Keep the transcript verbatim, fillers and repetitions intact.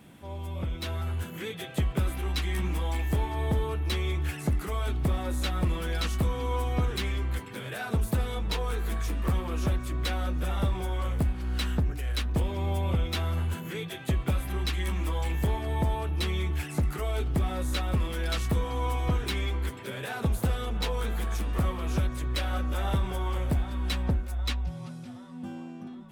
Видеть тебя с другим, но водник закроет глаза, но я школьник. Когда рядом с тобой, хочу провожать тебя домой. Мне больно видеть тебя с другим, но водник закроет глаза, но я школьник. Когда рядом с тобой, хочу провожать тебя домой.